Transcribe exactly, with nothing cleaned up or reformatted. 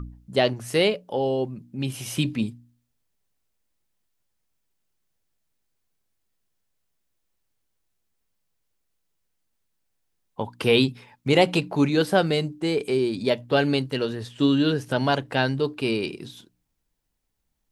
Yangtze o Mississippi. Ok, mira que curiosamente eh, y actualmente los estudios están marcando que